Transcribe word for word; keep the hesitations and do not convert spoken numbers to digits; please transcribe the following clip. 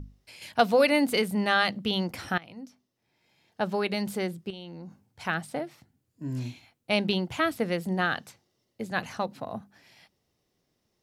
Avoidance is not being kind. Avoidance is being passive. Mm. And being passive is not is not helpful.